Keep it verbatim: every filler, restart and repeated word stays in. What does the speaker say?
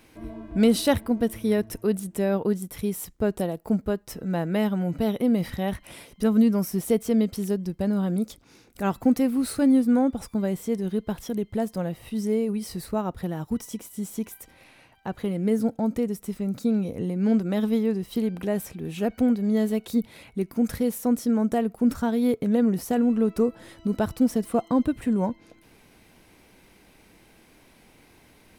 Mes chers compatriotes, auditeurs, auditrices, potes à la compote, ma mère, mon père et mes frères, bienvenue dans ce septième épisode de Panoramique. Alors comptez-vous soigneusement parce qu'on va essayer de répartir les places dans la fusée. Oui, ce soir, après la Route soixante-six, après les maisons hantées de Stephen King, les mondes merveilleux de Philip Glass, le Japon de Miyazaki, les contrées sentimentales contrariées et même le salon de l'auto, nous partons cette fois un peu plus loin.